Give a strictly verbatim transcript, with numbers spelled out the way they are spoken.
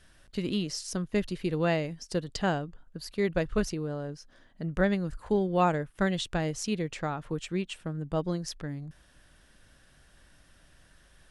To the east, some fifty feet away, stood a tub, obscured by pussy willows, and brimming with cool water furnished by a cedar trough which reached from the bubbling spring.